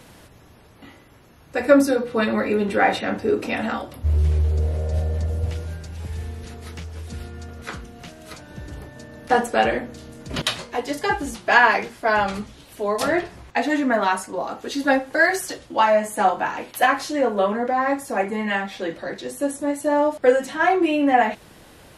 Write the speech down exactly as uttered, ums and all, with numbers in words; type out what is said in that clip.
That comes to a point where even dry shampoo can't help. That's better. I just got this bag from Forward. I showed you my last vlog, which is my first Y S L bag. It's actually a loaner bag, so I didn't actually purchase this myself. For the time being that I